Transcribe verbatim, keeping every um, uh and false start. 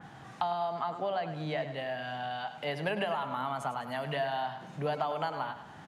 Um, aku lagi ada, ya sebenarnya udah lama masalahnya, udah dua tahunan lah.